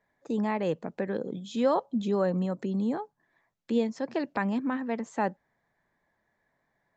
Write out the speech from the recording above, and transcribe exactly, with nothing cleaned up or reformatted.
Sin arepa, pero yo, yo en mi opinión, pienso que el pan es más versátil.